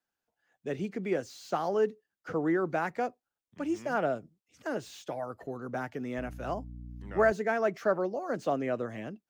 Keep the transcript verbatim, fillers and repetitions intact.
that he could be a solid career backup, but mm-hmm. he's not a he's not a star quarterback in the N F L. No. Whereas a guy like Trevor Lawrence, on the other hand,